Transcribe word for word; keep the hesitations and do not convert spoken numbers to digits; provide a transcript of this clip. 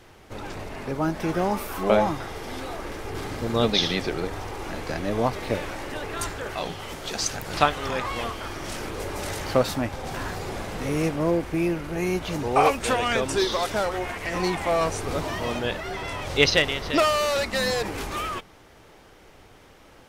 They wanted off what? Well, I don't think he needs it really. I don't work it. Oh, just a tank away. Trust me. They will be raging. Oh, I'm trying to, but I can't walk any faster. One minute. Yes, in, yes, in. No, again!